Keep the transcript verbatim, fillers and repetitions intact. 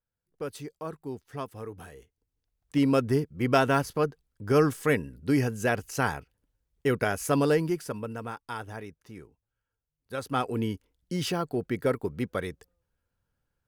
पछि अर्को फ्लपहरू भए, तीमध्ये विवादास्पद गर्लफ्रेन्ड दुई हजार चार एउटा समलैङ्गिक सम्बन्धमा आधारित थियो, जसमा उनी ईशा कोप्पिकरको विपरीत